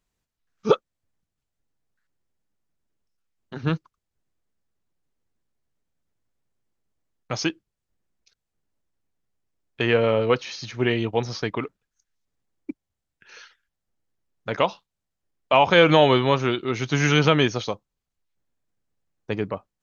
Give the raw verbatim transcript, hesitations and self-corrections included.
Mhm. Merci. Et euh, ouais, tu- si tu voulais y répondre, ça serait cool. D'accord? Alors après, euh, non, mais moi, je, je te jugerai jamais, sache ça. T'inquiète pas.